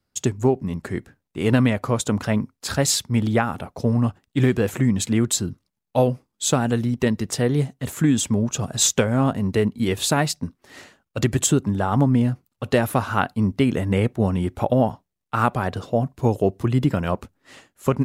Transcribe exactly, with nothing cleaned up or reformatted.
våbenindkøb. Det ender med at koste omkring tres milliarder kroner i løbet af flyenes levetid. Og så er der lige den detalje, at flyets motor er større end den i F seksten. Og det betyder, at den larmer mere, og derfor har en del af naboerne i et par år arbejdet hårdt på at råbe politikerne op. For den